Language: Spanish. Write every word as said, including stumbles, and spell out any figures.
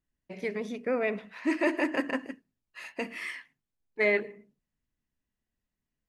Aquí en México, bueno. Pero